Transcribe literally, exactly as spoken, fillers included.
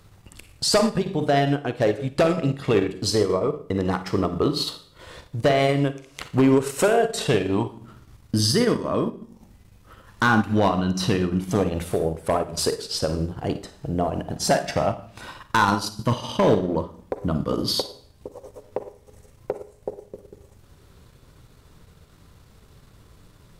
Some people then, okay, if you don't include zero in the natural numbers, then we refer to zero and one and two and three and four and five and six and seven and eight and nine, et cetera as the whole numbers.